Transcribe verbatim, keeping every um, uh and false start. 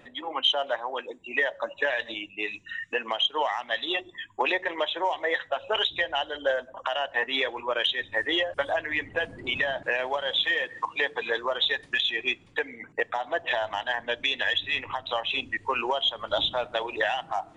اليوم ان شاء الله هو الانطلاق الفعلي للمشروع عمليا، ولكن المشروع ما يختصرش كان على الفقرات هذه والورشات هذه، بل انه يمتد الى ورشات بخلاف الورشات باش يتم اقامتها معناها ما بين عشرين وخمسة وعشرين في كل ورشه من اشخاص ذوي الاعاقه